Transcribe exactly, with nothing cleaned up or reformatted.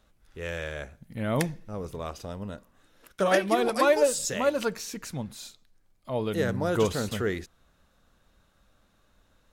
Yeah. You know? That was the last time, wasn't it? God, I, I, Mila, Mila, Mila's like six months older yeah, than Yeah, Mila just turned like, three.